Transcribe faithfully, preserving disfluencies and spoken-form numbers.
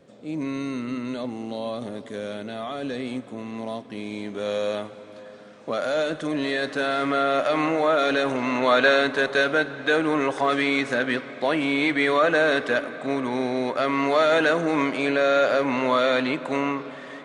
إن الله كان عليكم رقيبا وآتوا اليتامى أموالهم ولا تتبدلوا الخبيث بالطيب ولا تأكلوا أموالهم إلى أموالكم